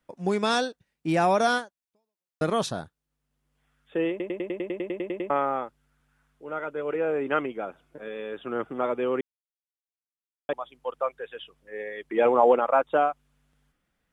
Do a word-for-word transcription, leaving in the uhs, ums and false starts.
muy mal y ahora de rosa. Sí, sí, sí, sí. Una, una categoría de dinámicas. Eh, es una, una categoría más importante es eso, eh, pillar una buena racha,